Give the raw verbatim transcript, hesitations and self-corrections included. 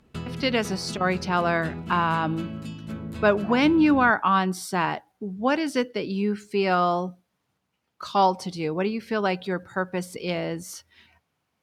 Gifted as a storyteller, um, but when you are on set, what is it that you feel called to do? What do you feel like your purpose is